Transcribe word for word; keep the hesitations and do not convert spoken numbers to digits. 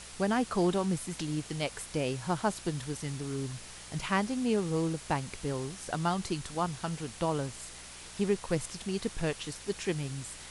When I called on Missus Lee the next day, her husband was in the room, and handing me a roll of bank bills, amounting to one hundred dollars, he requested me to purchase the trimmings